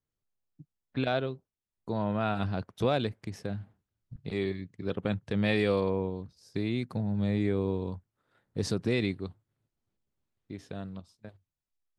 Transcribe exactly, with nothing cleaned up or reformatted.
claro, como más actuales quizás, eh, que de repente medio, sí, como medio esotérico, quizás, no sé.